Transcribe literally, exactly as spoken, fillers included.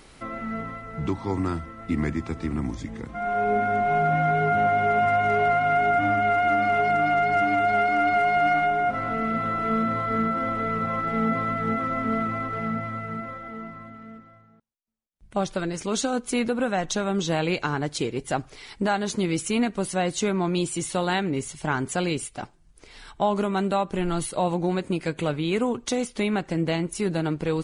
Duhovna i meditativna muzika. Poštovani slušalci, dobroveče vam želi Ana Ćirica. Današnje visine posvećujemo misi Solemnis Franca Lista. Ogroman doprinos ovog umetnika klaviru često ima tendenciju da nam preusmeri